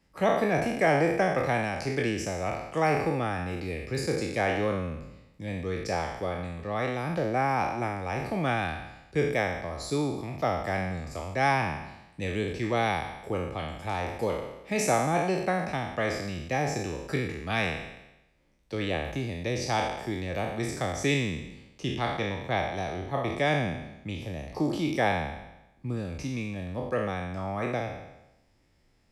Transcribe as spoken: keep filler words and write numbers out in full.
เพราะขณะที่การเลือกตั้งประธานาธิบดีสหรัฐใกล้เข้ามาในเดือนพฤศจิกายนเงินบริจาคกว่าหนึ่งร้อยล้านดอลลาร์หลั่งไหลเข้ามาเพื่อการต่อสู้ของฝั่งการเมืองสองด้านในเรื่องที่ว่าควรผ่อนคลายกฎให้สามารถเลือกตั้งทางไปรษณีย์ได้สะดวกขึ้นหรือไม่ตัวอย่างที่เห็นได้ชัดคือในรัฐวิสคอนซินที่พรรคเดโมแครตและรีพับลิกันมีคะแนนคู่ขี้กันเมืองที่มีเงินงบประมาณน้อยบ้าง